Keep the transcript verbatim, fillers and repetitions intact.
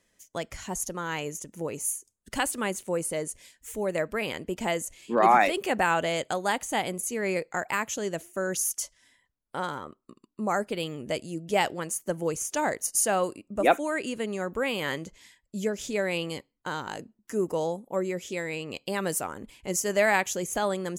like customized voice customized voices for their brand. Because right. if you think about it, Alexa and Siri are actually the first um, marketing that you get once the voice starts. So before yep. even your brand, you're hearing uh, Google or you're hearing Amazon. And so they're actually selling them